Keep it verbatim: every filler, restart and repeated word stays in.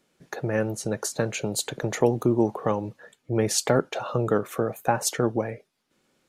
Commands and extensions to control Google Chrome, you may start to hunger for a faster way.